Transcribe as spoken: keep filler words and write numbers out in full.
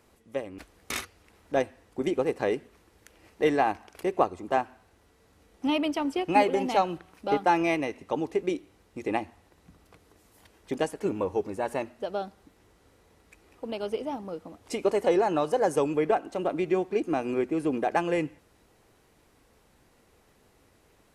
vẻ. Đây, quý vị có thể thấy đây là kết quả của chúng ta. Ngay bên trong chiếc ngay bên trong vâng. cái tai nghe này thì có một thiết bị như thế này. Chúng ta sẽ thử mở hộp này ra xem. Dạ vâng. Hộp này có dễ dàng mở không ạ? Chị có thể thấy là nó rất là giống với đoạn trong đoạn video clip mà người tiêu dùng đã đăng lên.